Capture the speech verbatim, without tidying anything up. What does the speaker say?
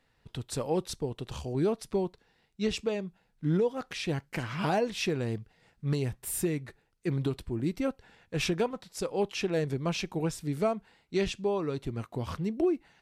תוצאות ספורט או תחרויות ספורט, יש בהם לא רק שהקהל שלהם מייצג עמדות פוליטיות, אלא שגם התוצאות שלהם ומה שקורה סביבם, יש בו, לא הייתי אומר כוח ניבוי,